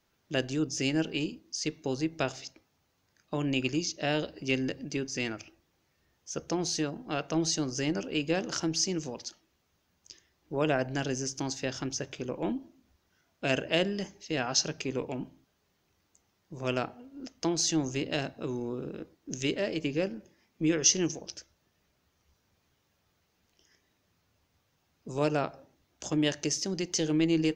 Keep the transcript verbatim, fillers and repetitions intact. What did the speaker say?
لا ديود زينر اي سيبوزي بارفي او نيجليج ار ديال ديود زينر. سا طونسيون طونسيون زينر ايكال خمسين فولت. فوالا عندنا الريزيستونس فيها خمسة كيلو اوم، ار ال فيها عشرة كيلو اوم. فوالا الطونسيون في ا او في ا ايكال مية وعشرين فولت. فوالا première question déterminer les